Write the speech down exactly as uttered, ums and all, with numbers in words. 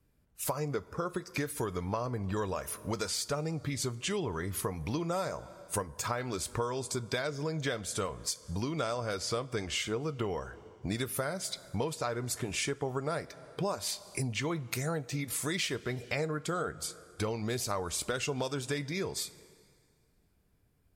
Find the perfect gift for the mom in your life with a stunning piece of jewelry from Blue Nile. From timeless pearls to dazzling gemstones, Blue Nile has something she'll adore. Need it fast? Most items can ship overnight. Plus, enjoy guaranteed free shipping and returns. Don't miss our special Mother's Day deals.